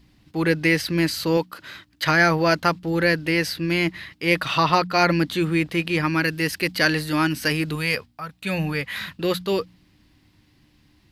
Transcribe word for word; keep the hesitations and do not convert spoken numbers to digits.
पूरे देश में शोक छाया हुआ था। पूरे देश में एक हाहाकार मची हुई थी कि हमारे देश के चालीस जवान शहीद हुए और क्यों हुए। दोस्तों